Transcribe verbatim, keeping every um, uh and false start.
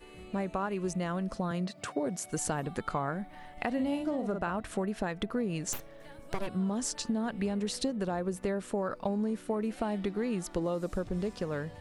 My body was now inclined towards the side of the car at an angle of about forty-five degrees, but it must not be understood that I was therefore only forty-five degrees below the perpendicular.